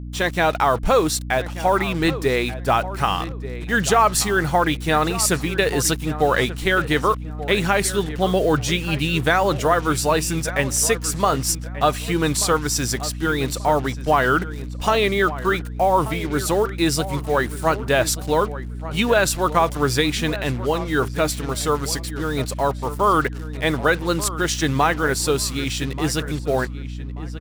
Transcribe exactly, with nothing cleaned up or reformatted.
Check out our post at hardy midday dot com. Your jobs here in Hardy County: Savita is looking for a caregiver, a high school diploma or G E D, valid driver's license, and six months of human services experience are required. Pioneer Creek R V Resort is looking for a front desk clerk. U S work authorization and one year of customer service experience are preferred. And Redlands Christian Migrant Association is looking for an